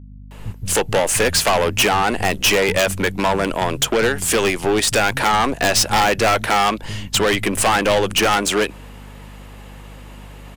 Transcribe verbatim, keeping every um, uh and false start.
Football Fix. Follow John at J F McMullen on Twitter. Philly Voice dot com, S I dot com is where you can find all of John's written